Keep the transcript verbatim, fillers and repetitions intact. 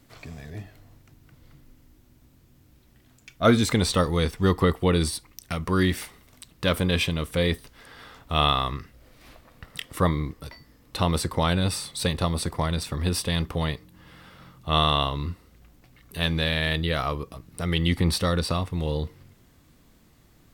Maybe. I was just going to start with real quick. What is a brief definition of faith um, from Thomas Aquinas, Saint Thomas Aquinas, from his standpoint. Um, and then, yeah, I, I mean, you can start us off and we'll